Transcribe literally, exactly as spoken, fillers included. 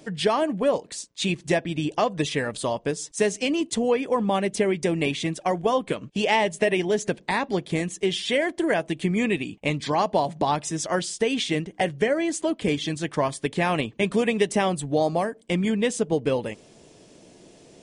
John Wilkes, chief deputy of the sheriff's office, says any toy or monetary donations are welcome. He adds that a list of applicants is shared throughout the community, and drop-off boxes are stationed at various locations across the county, including the town's Walmart and municipal building.